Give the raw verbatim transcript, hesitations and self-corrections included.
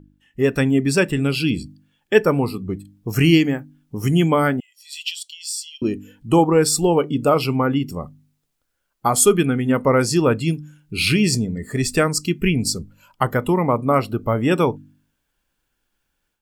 И это не обязательно жизнь. Это может быть время, внимание, физические силы, доброе слово и даже молитва. Особенно меня поразил один жизненный христианский принцип, о котором однажды поведал